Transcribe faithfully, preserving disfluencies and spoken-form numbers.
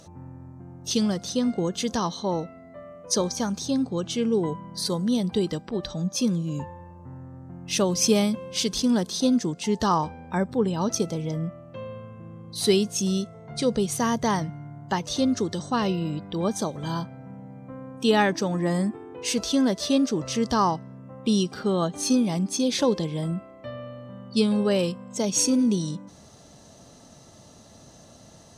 听了天国之道后，走向天国之路所面对的不同境遇，首先是听了天主之道而不了解的人，随即就被撒旦把天主的话语夺走了。第二种人是听了天主之道立刻欣然接受的人，因为在心里